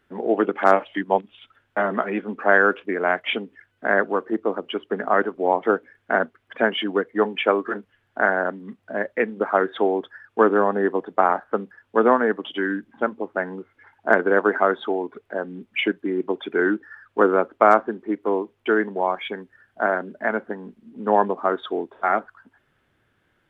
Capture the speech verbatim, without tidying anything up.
over the past few months, um, and even prior to the election, uh, where people have just been out of water, uh, potentially with young children um, uh, in the household, where they're unable to bath them, where they're unable to do simple things uh, that every household um, should be able to do, whether that's bathing people, doing washing, um, anything, normal household tasks.